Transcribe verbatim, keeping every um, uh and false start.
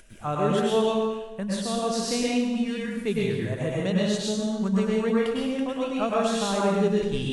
The others looked and saw the same weird figure that had menaced them when they were encamped on the other side of the peak.